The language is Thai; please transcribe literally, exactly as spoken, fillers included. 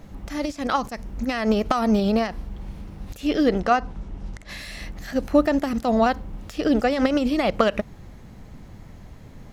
ถ้าที่ฉันออกจากงานนี้ตอนนี้เนี่ยที่อื่นก็คือพูดกันตามตรงว่าที่อื่นก็ยังไม่มีที่ไหนเปิด